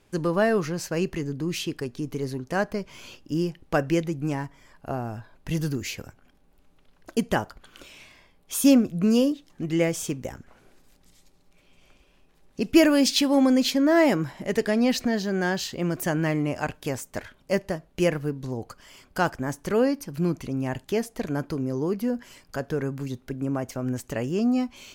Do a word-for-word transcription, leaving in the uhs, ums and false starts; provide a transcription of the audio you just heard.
забывая уже свои предыдущие какие-то результаты и победы дня э, предыдущего. Итак, семь дней для себя. И первое, с чего мы начинаем, это, конечно же, наш эмоциональный оркестр. Это первый блок. Как настроить внутренний оркестр на ту мелодию, которая будет поднимать вам настроение